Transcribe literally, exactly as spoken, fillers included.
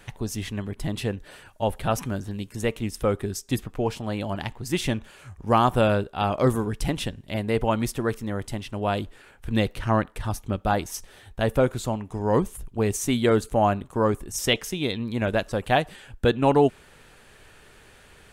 acquisition and retention of customers, and executives focus disproportionately on acquisition rather uh, over retention, and thereby misdirecting their attention away from their current customer base. They focus on growth, where C E Os find growth sexy, and you know that's okay, but not all